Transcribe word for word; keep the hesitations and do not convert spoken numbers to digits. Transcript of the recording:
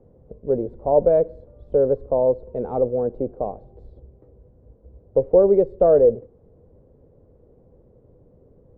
reduce callbacks, service calls, and out-of-warranty costs. Before we get started,